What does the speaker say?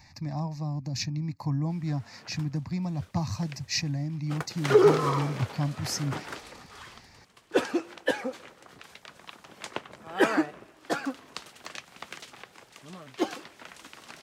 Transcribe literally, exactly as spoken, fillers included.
מהרווארד, השני מקולומביה, שמדברים על הפחד שלהם להיות יהודים היום בקמפוסים.